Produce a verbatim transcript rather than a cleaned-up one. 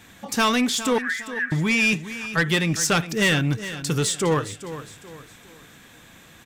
telling story, we are getting sucked in to the story.